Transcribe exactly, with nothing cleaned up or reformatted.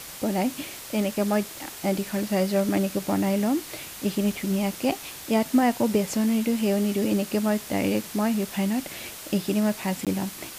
বনাই তেনেকৈ মই দীঘল সাইজৰ মই এনেকৈ বনাই ল'ম এইখিনি ধুনীয়াকৈ ইয়াত মই আকৌ বেচন নিদিওঁ সেও নিদিওঁ এনেকৈ মই ডাইৰেক্ট মই ৰিফাইনত এইখিনি মই ভাজি ল'ম